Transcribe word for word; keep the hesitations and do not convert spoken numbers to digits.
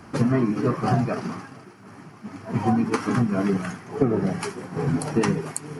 前面有一个合同表嘛，就是那个合同表里面，对不对？对。